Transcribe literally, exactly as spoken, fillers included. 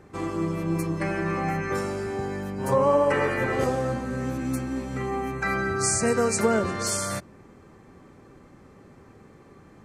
Say those words.